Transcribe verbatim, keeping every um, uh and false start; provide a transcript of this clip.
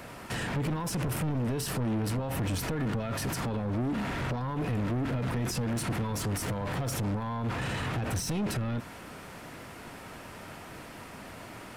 We can also perform this for you as well for just thirty bucks. It's called our root, ROM and root upgrade service. We can also install a custom ROM at the same time.